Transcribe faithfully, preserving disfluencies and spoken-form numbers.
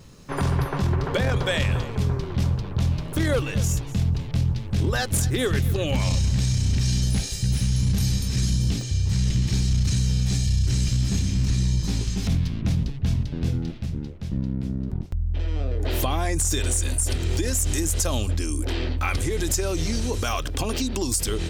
Bam Bam. Fearless. Let's hear it for him. Fine citizens, this is Tone Dude. I'm here to tell you about Punky Brewster